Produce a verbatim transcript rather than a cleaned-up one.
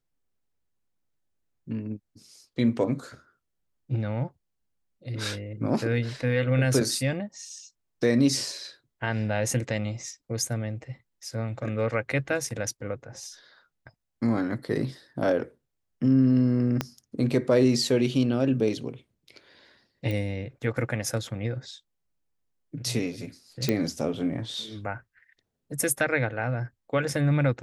Mm, Ping pong, No. Eh, ¿no? te doy, te doy algunas Pues opciones. tenis. Anda, es el tenis, justamente. Son con dos raquetas y las pelotas. Bueno, ok. A ver. Mm, ¿en qué país se originó el béisbol? Eh, yo creo que en Estados Unidos. Mm, Sí, sí, sí, sí, en Estados Unidos. va. Esta está regalada. ¿Cuál es el número